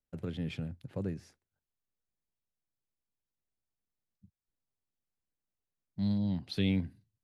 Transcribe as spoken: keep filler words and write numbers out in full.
pra gente, né? É foda isso. Hum, sim.